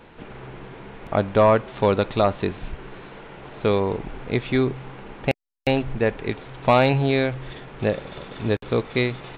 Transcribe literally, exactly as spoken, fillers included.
a dot for the classes. So if you think that it's fine here, that that's okay.